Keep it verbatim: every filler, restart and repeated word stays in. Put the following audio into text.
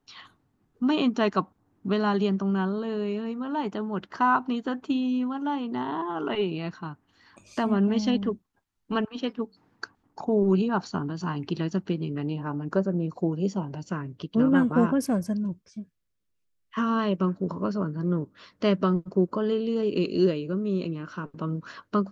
ไม่เอนจอยกับเวลาเรียนตรงนั้นเลยเฮ้ยเมื่อไหร่จะหมดคาบนี้สักทีเมื่อไหร่นะอะไรอย่างเงี้ยค่ะแต่ใช่มันไม่ใช่ทุกมันไม่ใช่ทุกครูที่แบบสอนภาษาอังกฤษแล้วจะเป็นอย่างนั้นเนี่ยค่ะมันก็จะมีครูที่สอนภาษาอังกฤษโอ้ยบางครูแล้วแบบว่า ก็สอนสนุกใช่ใช่บางครูเขาก็สอนสนุกแต่บางครูก็เรื่อยๆเอื่อยๆก็มีอย่างเงี้ยค่ะบางบาง